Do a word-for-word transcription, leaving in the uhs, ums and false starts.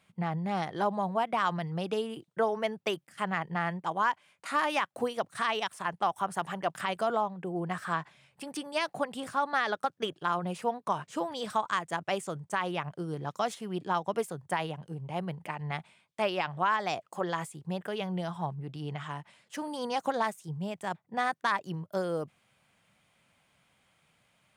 นั้นน่ะเรามองว่าดาวมันไม่ได้โรแมนติกขนาดนั้นแต่ว่าถ้าอยากคุยกับใครอยากสานต่อความสัมพันธ์กับใครก็ลองดูนะคะจริงๆเนี่ยคนที่เข้ามาแล้วก็ติดเราในช่วงก่อนช่วงนี้เขาอาจจะไปสนใจอย่างอื่นแล้วก็ชีวิตเราก็ไปสนใจอย่างอื่นได้เหมือนกันนะแต่อย่างว่าแหละคนราศีเมษก็ยังเนื้อหอมอยู่ดีนะคะช่วงนี้เนี่ยคนราศีเมษจะหน้าตาอิ่มเอิบ